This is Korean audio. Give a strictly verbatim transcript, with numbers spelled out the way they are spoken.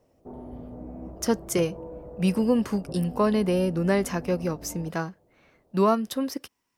첫째, 미국은 북인권에 대해 논할 자격이 없습니다. 노암 촘스키